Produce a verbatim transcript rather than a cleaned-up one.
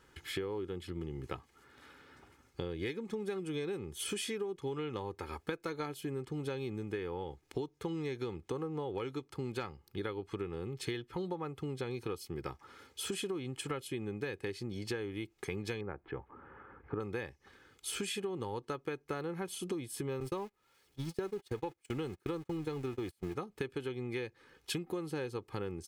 보십시오. 이런 질문입니다. 어, 예금 통장 중에는 수시로 돈을 넣었다가 뺐다가 할 수 있는 통장이 있는데요. 보통 예금 또는 뭐 월급 통장이라고 부르는 제일 평범한 통장이 그렇습니다. 수시로 인출할 수 있는데 대신 이자율이 굉장히 낮죠. 그런데 수시로 넣었다 뺐다는 할 수도 있으면서 이자도 제법 주는 그런 통장들도 있습니다. 대표적인 게 증권사에서 파는